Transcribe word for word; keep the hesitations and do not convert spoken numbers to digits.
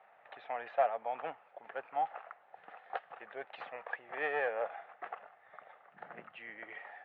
qui sont laissés à l'abandon complètement, et d'autres qui sont privés euh, avec du,